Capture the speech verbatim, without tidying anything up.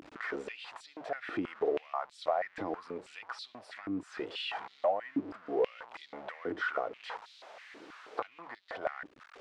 sechzehnter Februar zweitausendsechsundzwanzig, neun Uhr in Deutschland. Angeklagt.